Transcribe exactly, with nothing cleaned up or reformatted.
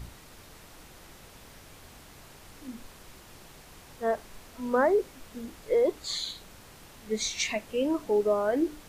That might be it. Just checking, hold on.